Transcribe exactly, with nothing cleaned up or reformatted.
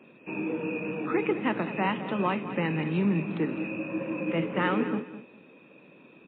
Crickets have a faster lifespan than humans do. Their sounds